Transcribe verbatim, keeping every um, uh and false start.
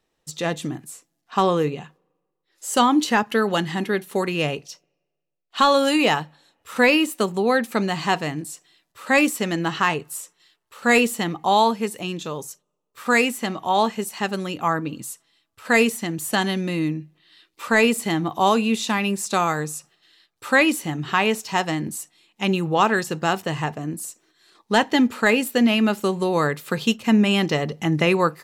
judgments. Hallelujah. Psalm chapter one forty-eight. Hallelujah! Praise the Lord from the heavens. Praise him in the heights. Praise him, all his angels. Praise him, all his heavenly armies. Praise him, sun and moon. Praise him, all you shining stars. Praise him, highest heavens, and you waters above the heavens. Let them praise the name of the Lord, for he commanded, and they were